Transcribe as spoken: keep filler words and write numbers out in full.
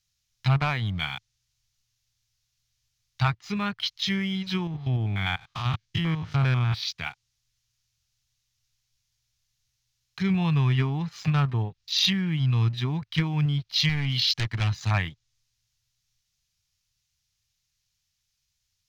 ただいま。竜巻注意情報が発表されました。雲の様子など周囲の状況に注意してください。